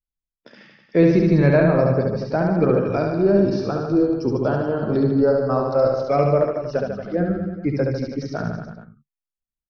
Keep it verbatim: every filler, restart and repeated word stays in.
És itinerant a l'Afganistan, Groenlàndia, Islàndia, Jordània, Líbia, Malta, Svalbard, Jan Mayen i Tadjikistan.